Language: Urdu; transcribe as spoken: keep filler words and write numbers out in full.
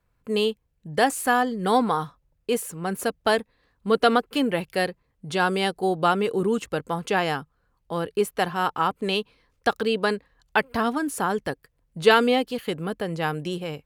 نے دس سال نو ماہ اس منصب پر متمکن رہ کر جامعہ کو بام عروج پر پہنچایا اور اس طرح آپ نے تقریباً اٹھاون سال تک جامعہ کی خدمت انجام دی ہے ۔